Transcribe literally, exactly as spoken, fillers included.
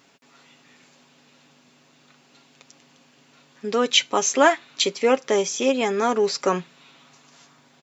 дочь посла четвертая серия на русском